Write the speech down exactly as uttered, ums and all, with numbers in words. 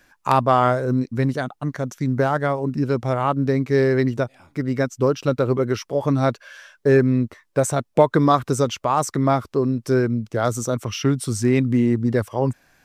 Aber ähm, wenn ich an Ann-Kathrin Berger und ihre Paraden denke, wenn ich da denke, wie ganz Deutschland darüber gesprochen hat, ähm, das hat Bock gemacht, das hat Spaß gemacht und ähm, ja, es ist einfach schön zu sehen, wie, wie der Frauen